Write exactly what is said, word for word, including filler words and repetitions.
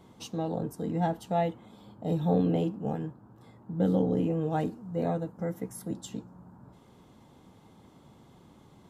marshmallow until you have tried a homemade one. Billowy and white, they are the perfect sweet treat.